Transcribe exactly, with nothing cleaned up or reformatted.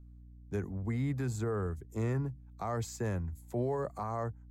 that we deserve in our sin for our